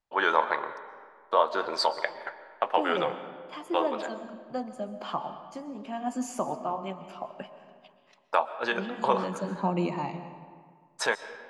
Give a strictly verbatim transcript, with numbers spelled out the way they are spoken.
我有种很，对啊，就是很爽的感觉。他跑步有种，对，他是认不知道怎么讲，真认真跑，就是你看他是手刀那样跑的，对啊而且我就觉得哦，真的好厉害。这